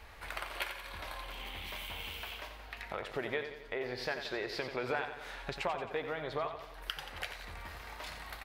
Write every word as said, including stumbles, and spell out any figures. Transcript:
That looks pretty good. It is essentially as simple as that. Let's try the big ring as well.